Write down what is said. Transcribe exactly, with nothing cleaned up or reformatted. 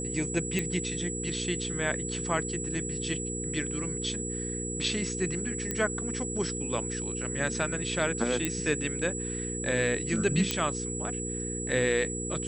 yılda bir geçecek bir şey için veya iki fark edilebilecek bir durum için bir şey istediğimde üçüncü hakkımı çok boş kullanmış olacağım. Yani senden işaret bir Evet. şey istediğimde e, Hı yılda bir hı. şansım var. E,